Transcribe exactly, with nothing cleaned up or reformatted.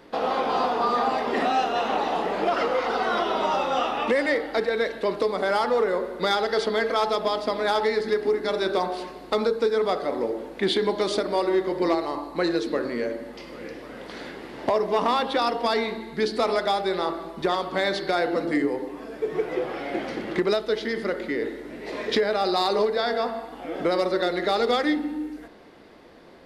नहीं नहीं अजय नहीं, तुम तुम हैरान हो रहे हो। मैं हालांकि समेट रहा था, बात सामने आ गई इसलिए पूरी कर देता हूँ। हम तजर्बा कर लो, किसी मुकस्सर मौलवी को बुलाना, मजलिस पढ़नी है और वहां चारपाई बिस्तर लगा देना जहां भैंस गाय बंधी हो। किबला तशरीफ रखिए, चेहरा लाल हो जाएगा, ड्राइवर से कहा निकालो गाड़ी।